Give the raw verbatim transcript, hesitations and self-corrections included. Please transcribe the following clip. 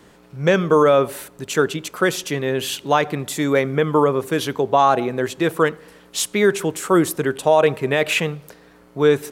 member of the church, each Christian is likened to a member of a physical body, and there's different spiritual truths that are taught in connection with